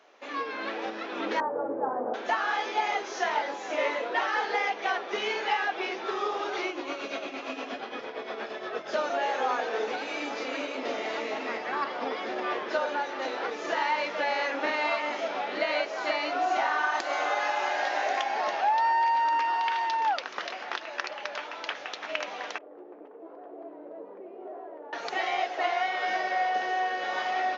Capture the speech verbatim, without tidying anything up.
Dalle eccessi e dalle cattive abitudini tornerò all'origine, torno a te che sei per me l'essenziale.